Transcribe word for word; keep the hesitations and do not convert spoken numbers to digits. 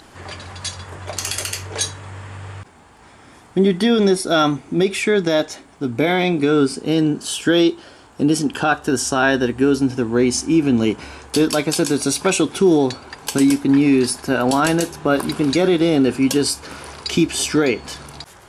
When you're doing this, um, make sure that the bearing goes in straight and isn't cocked to the side, that it goes into the race evenly. There, like I said, there's a special tool that you can use to align it, but you can get it in if you just keep straight.